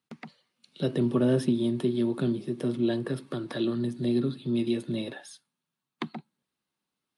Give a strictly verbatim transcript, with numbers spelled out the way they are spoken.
La temporada siguiente llevó camisetas blancas, pantalones negros y medias negras.